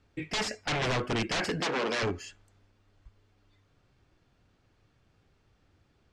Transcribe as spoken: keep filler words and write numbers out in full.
Conflictes amb les autoritats de Bordeus.